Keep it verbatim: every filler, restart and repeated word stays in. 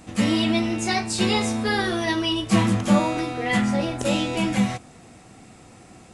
He even touches food. I mean, he touched photographs. So you take